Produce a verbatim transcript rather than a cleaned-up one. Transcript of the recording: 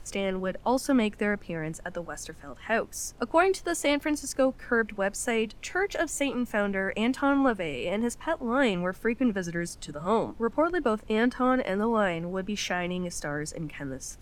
Stan would also make their appearance at the Westerfeld house. According to the San Francisco Curbed website, Church of Satan founder Anton LaVey and his pet lion were frequent visitors to the home. Reportedly, both Anton and the lion would be shining stars in Kenneth's